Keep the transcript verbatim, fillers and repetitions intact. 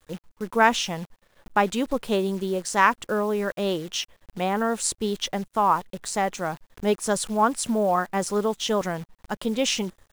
regression by duplicating the exact earlier age, manner of speech and thought, et cetera, makes us once more, as little children, a conditioned